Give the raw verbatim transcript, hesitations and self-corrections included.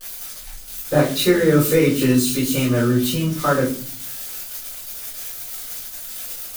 Bacteriophages became a routine part of